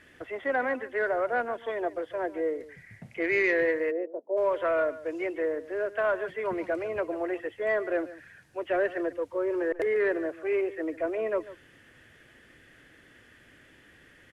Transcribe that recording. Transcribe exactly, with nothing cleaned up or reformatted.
Sinceramente, te digo la verdad, no soy una persona que, que vive de, de estas cosas, pendiente de, de, de, yo sigo mi camino como lo hice siempre. Muchas veces me tocó irme de River, me fui, hice mi camino.